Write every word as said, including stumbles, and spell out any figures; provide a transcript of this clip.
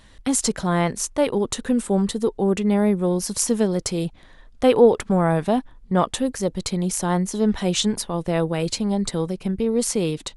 As to clients, they ought to conform to the ordinary rules of civility. They ought, moreover, not to exhibit any signs of impatience while they are waiting until they can be received.